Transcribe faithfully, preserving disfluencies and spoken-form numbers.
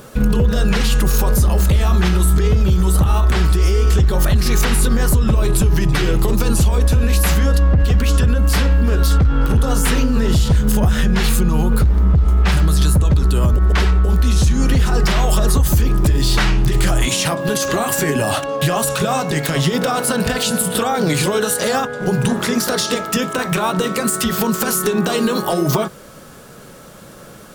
Oder nicht, du Fotze, auf r b a punkt de. Klick auf N G, findest du mehr so Leute wie Dirk. Und wenn's heute nichts wird, geb ich dir nen Tipp mit. Bruder, sing nicht, vor allem nicht für ne Hook. Dann muss ich das doppelt hören. Und die Jury halt auch, also fick dich. Dicker, ich hab nen Sprachfehler. Ja, ist klar, Dicker, jeder hat sein Päckchen zu tragen. Ich roll das R und du klingst, als steckt Dirk da gerade ganz tief und fest in deinem Over.